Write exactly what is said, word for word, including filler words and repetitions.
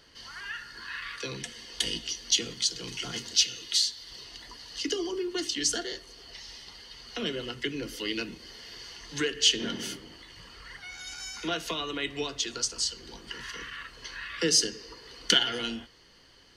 Don't make jokes. I don't like jokes. You don't want me with you, is that it? Oh, maybe I'm not good enough for you, not rich enough. My father made watches, that's not so wonderful. Is it, Baron?